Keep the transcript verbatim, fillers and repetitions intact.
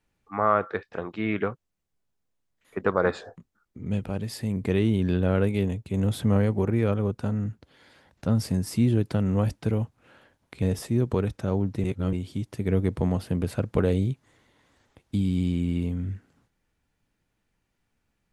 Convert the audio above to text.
mates, tranquilo. ¿Qué te parece? Me parece increíble, la verdad que, que no se me había ocurrido algo tan, tan sencillo y tan nuestro que decido por esta última que me dijiste. Creo que podemos empezar por ahí y